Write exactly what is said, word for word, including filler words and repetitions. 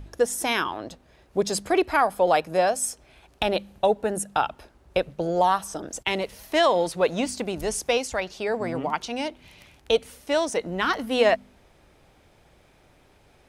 the sound, which is pretty powerful like this, and it opens up. It blossoms, and it fills what used to be this space right here where mm-hmm. you're watching it. It fills it, not via